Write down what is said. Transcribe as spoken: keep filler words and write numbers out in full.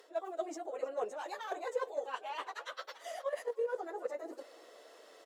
แล้วก็มันต้องมีเชือกผูกเดี๋ยวมันหล่นใช่ป่ะเนี่ยอย่างเงี้ยเชือกผูกอะแกพี่ว่าตอนนั้นหัวใจเต้น